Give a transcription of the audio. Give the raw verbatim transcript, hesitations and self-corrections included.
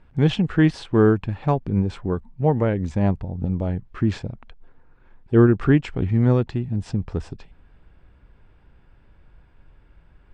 The mission priests were to help in this work more by example than by precept. They were to preach by humility and simplicity.